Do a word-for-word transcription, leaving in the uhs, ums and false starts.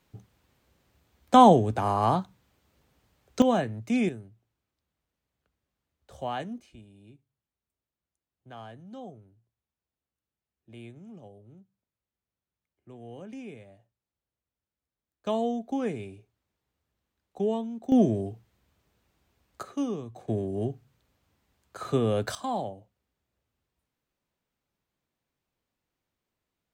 到达，断定，团体，难弄，玲珑，罗列，高贵，光顾，刻苦，可靠。